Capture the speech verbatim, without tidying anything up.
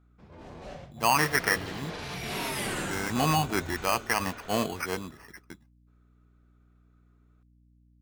Dans les académies, les moments de débat permettront aux jeunes de s'exprimer.